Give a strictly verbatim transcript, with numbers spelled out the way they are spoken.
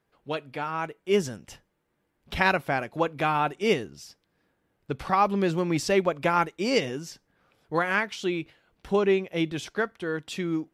what God isn't. Cataphatic, what God is. The problem is when we say what God is, we're actually putting a descriptor to